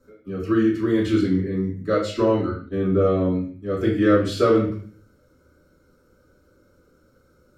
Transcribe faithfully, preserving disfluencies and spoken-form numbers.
you know, three three inches and, and got stronger. And um, you know, I think he averaged seven